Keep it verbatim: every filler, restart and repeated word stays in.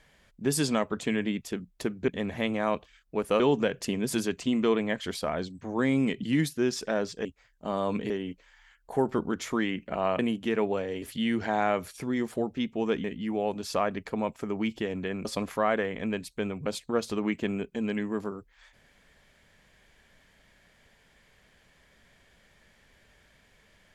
This is an opportunity to to and hang out with, uh, build that team. This is a team building exercise. Bring use this as a um, a corporate retreat, uh, any getaway. If you have three or four people that you, you all decide to come up for the weekend and it's on Friday, and then spend the rest rest of the weekend in the New River.